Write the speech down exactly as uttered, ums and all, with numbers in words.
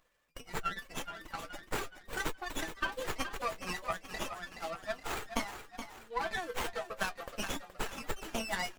Artificial intelligence. First question, how do you import view artificial intelligence? What is the scope of application of using A I